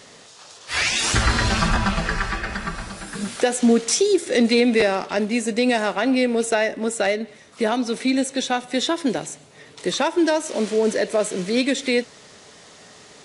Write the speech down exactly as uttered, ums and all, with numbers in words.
Das Motiv, in dem wir an diese Dinge herangehen, muss sein, muss sein, wir haben so vieles geschafft, wir schaffen das. Wir schaffen das, und wo uns etwas im Wege steht,